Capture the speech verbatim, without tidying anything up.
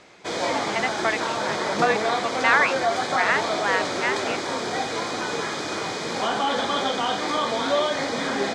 Tennis product proposed to be married to Grand Slam champion.